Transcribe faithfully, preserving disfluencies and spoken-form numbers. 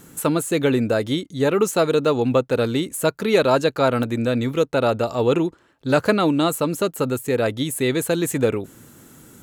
ಸಮಸ್ಯೆಗಳಿಂದಾಗಿ ಎರಡು ಸಾವಿರದ ಒಂಬತ್ತರಲ್ಲಿ ಸಕ್ರಿಯ ರಾಜಕಾರಣದಿಂದ ನಿವೃತ್ತರಾದ ಅವರು ಲಖನೌನ ಸಂಸತ್ ಸದಸ್ಯರಾಗಿ ಸೇವೆ ಸಲ್ಲಿಸಿದರು.